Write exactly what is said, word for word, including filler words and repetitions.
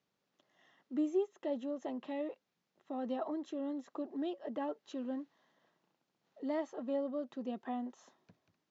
busy schedules and care for their own children could make adult children less available to their parents